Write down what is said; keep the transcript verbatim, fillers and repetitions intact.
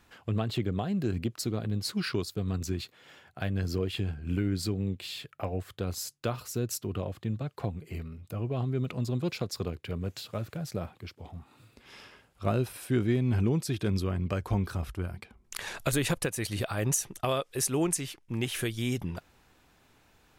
Und manche Gemeinde gibt sogar einen Zuschuss, wenn man sich eine solche Lösung auf das Dach setzt oder auf den Balkon eben. Darüber haben wir mit unserem Wirtschaftsredakteur, mit Ralf Geisler, gesprochen. Ralf, für wen lohnt sich denn so ein Balkonkraftwerk? Also ich habe tatsächlich eins, aber es lohnt sich nicht für jeden.